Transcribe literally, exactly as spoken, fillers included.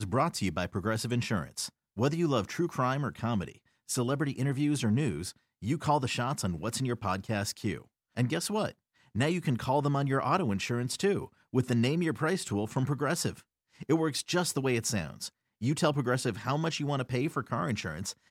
is brought to you by Progressive Insurance. Whether you love true crime or comedy, celebrity interviews or news, you call the shots on what's in your podcast queue. And guess what? Now you can call them on your auto insurance too with the Name Your Price tool from Progressive. It works just the way it sounds. You tell Progressive how much you want to pay for car insurance,